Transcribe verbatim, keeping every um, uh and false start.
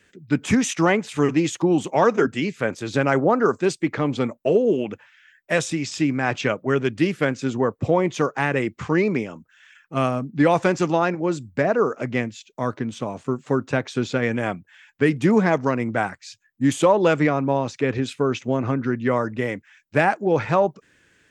the two strengths for these schools are their defenses. And I wonder if this becomes an old S E C matchup where the defenses, where points are at a premium. Uh, the offensive line was better against Arkansas for, for Texas A and M. They do have running backs. You saw Le'Veon Moss get his first hundred-yard game. That will help